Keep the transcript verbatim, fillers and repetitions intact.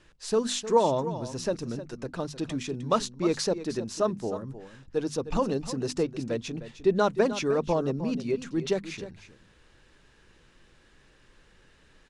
So strong was the sentiment that the Constitution must be accepted in some form that its opponents in the State Convention did not venture upon immediate rejection.